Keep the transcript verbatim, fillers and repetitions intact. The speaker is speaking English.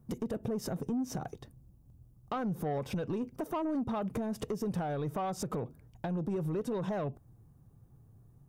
it a place of insight. Unfortunately, the following podcast is entirely farcical and will be of little help